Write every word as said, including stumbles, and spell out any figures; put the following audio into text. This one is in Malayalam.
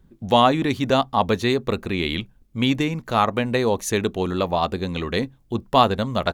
വായുരഹിത അപചയ പ്രക്രിയയിൽ മീഥെയ്ൻ കാർബൺ ഡൈ ഓക്സൈഡ് പോലുള്ള വാതകങ്ങളുടെ ഉത്പാദനം നടക്കുന്നു.